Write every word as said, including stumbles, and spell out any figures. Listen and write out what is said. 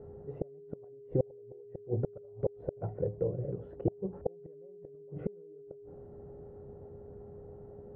se sia messo malissimo come voce, appunto per la tosse, il raffreddore e lo schifo. Ovviamente non cucino io,